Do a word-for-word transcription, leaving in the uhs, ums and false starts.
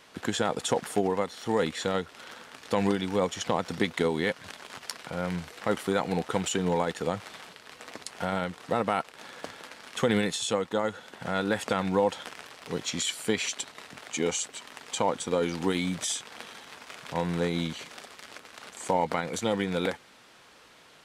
because out of the top four I've had three, so done really well. Just not had the big girl yet. Um, hopefully that one will come sooner or later though. Um, around about twenty minutes or so ago, uh, left hand rod, which is fished just tight to those reeds on the far bank. There's nobody in the left